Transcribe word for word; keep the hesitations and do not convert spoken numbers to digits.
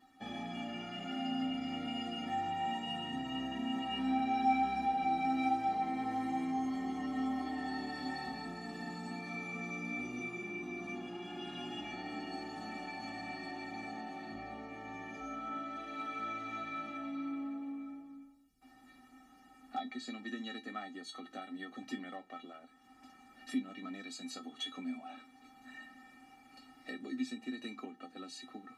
Anche se non vi degnerete mai di ascoltarmi, io continuerò a parlare, fino a rimanere senza voce come ora. E voi vi sentirete in colpa, ve l'assicuro.